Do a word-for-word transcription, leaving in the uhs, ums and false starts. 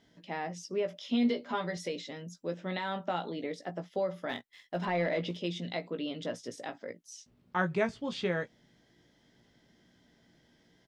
podcast, we have candid conversations with renowned thought leaders at the forefront of higher education equity and justice efforts. Our guests will share